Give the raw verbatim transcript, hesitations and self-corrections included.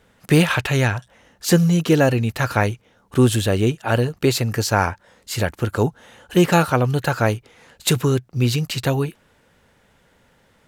बे हाथाया जोंनि गेलारिनि थाखाय रुजुजायै आरो बेसेन-गोसा जिरादफोरखौ रैखा खालामनो थाखाय जोबोद मिजिं थिथावै।